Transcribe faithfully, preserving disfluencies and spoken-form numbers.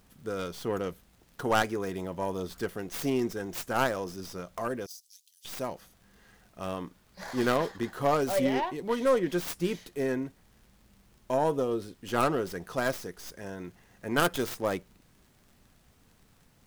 the sort of coagulating of all those different scenes and styles is an artist yourself. Um, you know, because oh, you, yeah? well, you know, you're just steeped in all those genres and classics, and, and not just like